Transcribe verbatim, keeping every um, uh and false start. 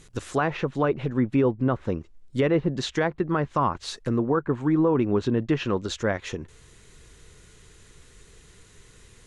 The flash of light had revealed nothing, yet it had distracted my thoughts, and the work of reloading was an additional distraction.